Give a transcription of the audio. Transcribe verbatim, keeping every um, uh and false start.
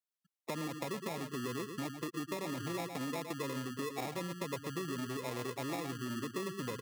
ತಮ್ಮ ಪರಿಚಾರಿಕೆಯರು ಮತ್ತು ಇತರ ಮಹಿಳಾ ಸಂಗಾತಿಗಳೊಂದಿಗೆ ಆಗಮಿಸಬಹುದು ಎಂದು ಅವರು ಅಲ್ಲಾವುದ್ದೀನ್ಗೆ ತಿಳಿಸಿದರು.